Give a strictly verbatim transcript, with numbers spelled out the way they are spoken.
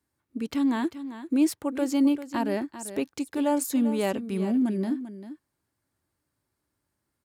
बिथाङा miss photogenic आरो spectacular swimwear बिमुं मोनो।